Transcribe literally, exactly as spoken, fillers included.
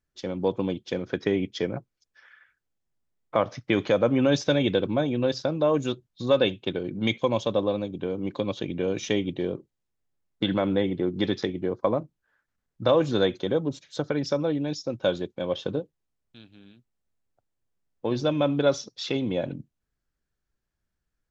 gideceğimi, Bodrum'a gideceğimi, Fethiye'ye gideceğimi. Artık diyor ki adam Yunanistan'a giderim ben. Yunanistan daha ucuza denk geliyor. Mikonos adalarına gidiyor, Mikonos'a gidiyor, şey gidiyor, bilmem neye gidiyor, Girit'e gidiyor falan. Daha ucuza denk geliyor. Bu sefer insanlar Yunanistan'ı tercih etmeye başladı. Hı hı. O yüzden ben biraz şeyim yani.